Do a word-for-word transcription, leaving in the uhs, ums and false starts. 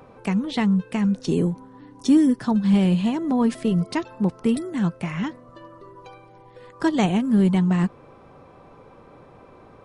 cắn răng cam chịu, chứ không hề hé môi phiền trách một tiếng nào cả. Có lẽ người đàn bà